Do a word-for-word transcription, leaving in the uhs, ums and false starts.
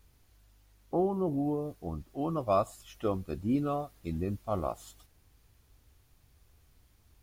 Ohne Ruhe und ohne Rast stürmt der Diener in den Palast.